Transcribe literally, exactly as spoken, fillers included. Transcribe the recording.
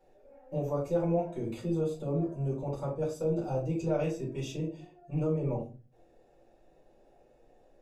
On voit clairement que Chrysostome ne contraint personne à déclarer ses péchés nommément.